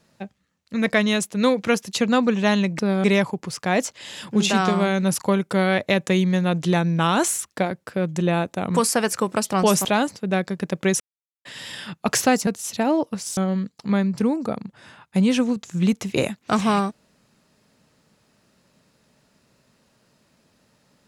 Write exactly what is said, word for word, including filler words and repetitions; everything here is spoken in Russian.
Наконец-то. Ну, просто Чернобыль реально грех упускать, учитывая, да. насколько это именно для нас, как для там... постсоветского пространства. Постстранства, да, как это происходит. А, кстати, этот сериал с э, моим другом, они живут в Литве. Ага.